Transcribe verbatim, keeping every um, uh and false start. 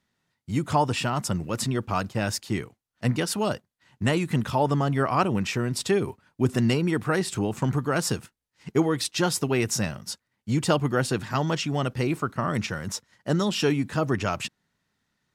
You call the shots on what's in your podcast queue. And guess what? Now you can call them on your auto insurance too with the Name Your Price tool from Progressive. It works just the way it sounds. You tell Progressive how much you want to pay for car insurance, and they'll show you coverage options.